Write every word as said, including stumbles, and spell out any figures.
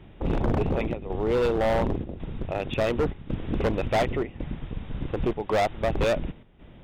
This thing has a really long uh, chamber from the factory. Some people gripe about that.